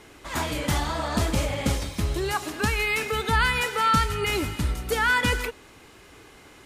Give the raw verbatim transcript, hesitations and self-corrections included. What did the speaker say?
الحبيب غايب عني تارك